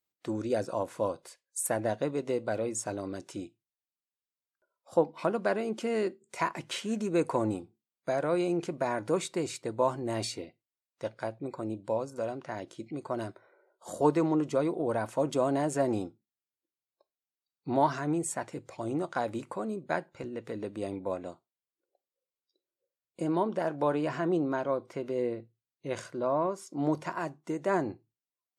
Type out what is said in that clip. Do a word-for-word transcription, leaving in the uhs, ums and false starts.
دوری از آفات، صدقه بده برای سلامتی. خب حالا برای اینکه تأکیدی بکنیم، برای اینکه برداشت اشتباه نشه، دقت میکنی باز دارم تأکید میکنم خودمون رو جای عرفا جا نزنیم. ما همین سطح پایین رو قوی کنیم بعد پله پله بیایم بالا. امام درباره همین مراتب اخلاص متعدداً